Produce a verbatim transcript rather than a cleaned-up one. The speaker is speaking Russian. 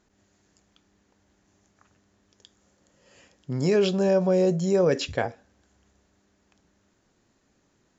нежная моя девочка